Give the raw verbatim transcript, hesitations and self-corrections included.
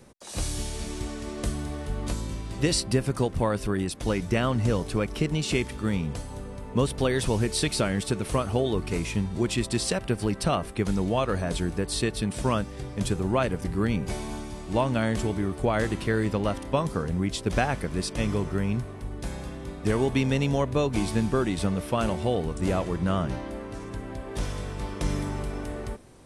This difficult par three is played downhill to a kidney-shaped green. Most players will hit six irons to the front hole location, which is deceptively tough given the water hazard that sits in front and to the right of the green. Long irons will be required to carry the left bunker and reach the back of this angled green. There will be many more bogeys than birdies on the final hole of the outward nine.